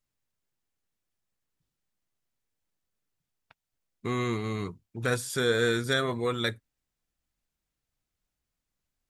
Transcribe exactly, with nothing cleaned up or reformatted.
امم بس آه، زي ما بقول لك.